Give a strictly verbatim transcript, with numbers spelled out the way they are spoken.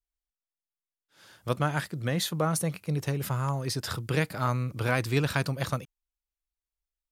Wat mij eigenlijk het meest verbaast, denk ik, in dit hele verhaal is het gebrek aan bereidwilligheid om echt aan